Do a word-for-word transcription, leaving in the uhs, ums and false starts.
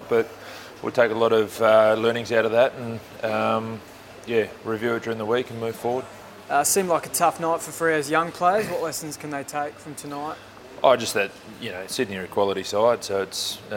but we'll take a lot of uh, learnings out of that and um, yeah, review it during the week and move forward. Uh, seemed like a tough night for Freo's young players. What lessons can they take from tonight? Oh, just that, you know, Sydney are a quality side, so it's